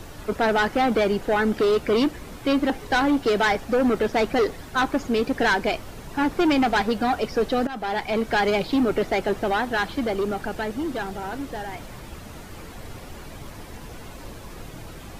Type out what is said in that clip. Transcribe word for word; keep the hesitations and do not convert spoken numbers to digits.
पर वाक़या dairy farm के करीब तेज रफ्तारी के बायस दो मोटरसाइकिल आपस में टकरा गए। हादसे में नवाही गांव एक सौ चौदह बारह एल का रिहायशी मोटरसाइकिल सवार राशिद अली मौका पर ही जान बहक नजर आए।